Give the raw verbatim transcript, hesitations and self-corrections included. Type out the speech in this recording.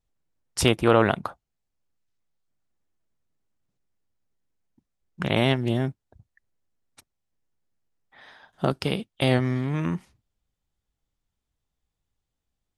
Sí, tiburón blanco. Bien, bien. Ok. em,